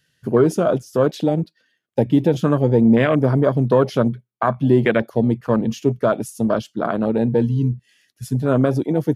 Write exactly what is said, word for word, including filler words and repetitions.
größer als Deutschland. Da geht dann schon noch ein wenig mehr. Und wir haben ja auch in Deutschland Ableger der Comic-Con. In Stuttgart ist zum Beispiel einer oder in Berlin. Das sind dann mehr so inoffizielle